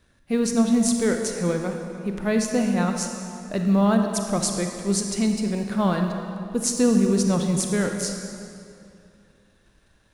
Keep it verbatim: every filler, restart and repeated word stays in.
He was not in spirits, however. He praised their house, admired its prospect, was attentive and kind, but still he was not in spirits.